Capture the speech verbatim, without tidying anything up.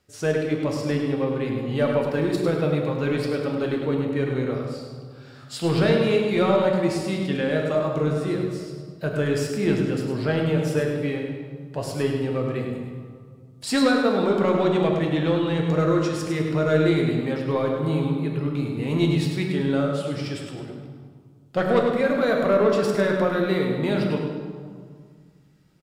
церкви последнего времени. Я повторюсь в этом и повторюсь в этом далеко не первый раз. Служение Иоанна Крестителя – это образец, это эскиз для служения церкви последнего времени. В силу этого мы проводим определенные пророческие параллели между одним и другим, и они действительно существуют. Так вот, первая пророческая параллель между